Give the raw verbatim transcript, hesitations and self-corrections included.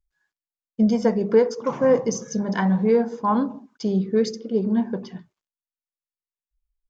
In dieser Gebirgsgruppe ist sie mit einer Höhe von die höchstgelegene Hütte.